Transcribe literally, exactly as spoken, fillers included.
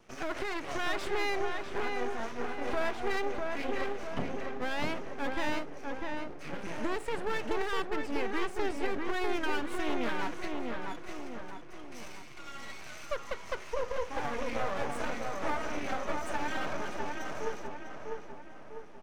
Okay, freshmen, freshmen, freshmen, right? Okay, okay. This is what can happen to you. This is you bringing on seniors.